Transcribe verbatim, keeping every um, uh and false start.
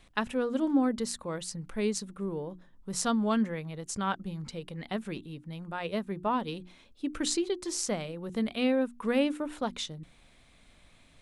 After a little more discourse and praise of gruel, with some wondering at its not being taken every evening by everybody, he proceeded to say, with an air of grave reflection,